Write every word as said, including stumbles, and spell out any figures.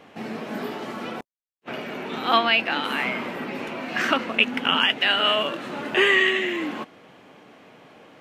Oh my god. Oh my god, no.